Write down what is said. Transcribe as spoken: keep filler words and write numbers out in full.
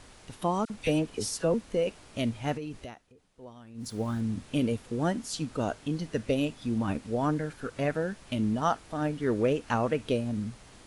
The fog bank is so thick and heavy that it blinds one, and if once you got into the bank, you might wander forever and not find your way out again.